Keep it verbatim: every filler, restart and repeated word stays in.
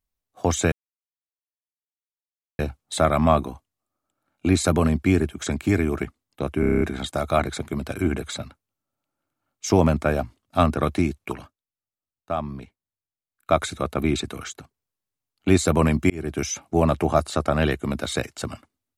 Jose Saramago, Lissabonin piirityksen kirjuri tuhatyhdeksänsataakahdeksankymmentäyhdeksän. Suomentaja Antero Tiittula, tammi kaksituhattaviisitoista. Lissabonin piiritys vuonna tuhatsataneljäkymmentäseitsemän.